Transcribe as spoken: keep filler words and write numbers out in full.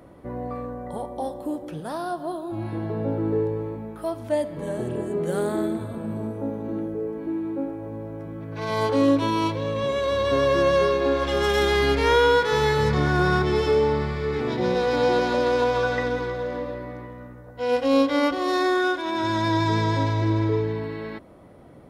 O oku plavom ko vedar dan,